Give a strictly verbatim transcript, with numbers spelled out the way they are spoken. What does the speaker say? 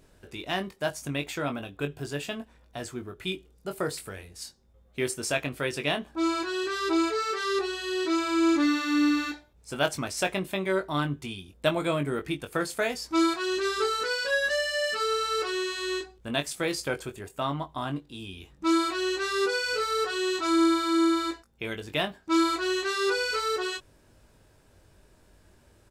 At the end, that's to make sure I'm in a good position as we repeat the first phrase. Here's the second phrase again. So that's my second finger on D. Then we're going to repeat the first phrase. The next phrase starts with your thumb on E. Here it is again.